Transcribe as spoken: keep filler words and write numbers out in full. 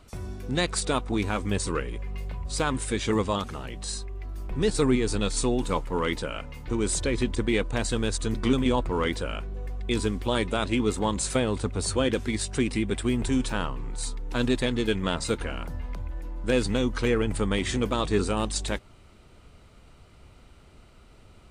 Next up we have Misery. Sam Fisher of Arknights. Misery is an assault operator, who is stated to be a pessimist and gloomy operator. Is implied that he was once failed to persuade a peace treaty between two towns, and it ended in massacre. There's no clear information about his arts tech